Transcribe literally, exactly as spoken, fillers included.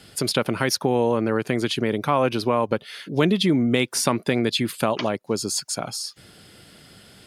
some stuff in high school, and there were things that you made in college as well. But when did you make something that you felt like was a success?